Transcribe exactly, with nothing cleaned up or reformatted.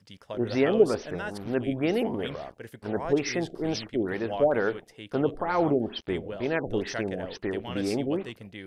declutter the, the end house, of a thing in the beginning there, and the patient in spirit is better than the proud in spirit. Being at a patient in spirit, being angry,